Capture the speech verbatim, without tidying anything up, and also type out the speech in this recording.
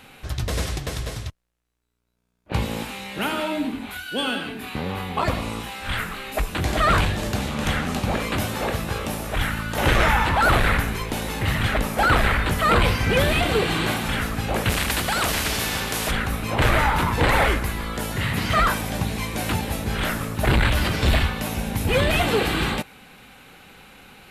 Round one. Fight!